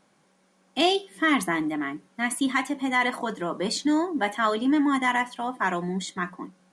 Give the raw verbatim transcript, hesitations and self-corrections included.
ای فرزند من، نصیحت پدر خود را بشنو و تعالیم مادرت را فراموش مکن.